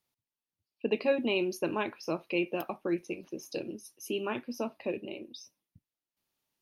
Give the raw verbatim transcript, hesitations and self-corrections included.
For the codenames that Microsoft gave their operating systems, see Microsoft Codenames.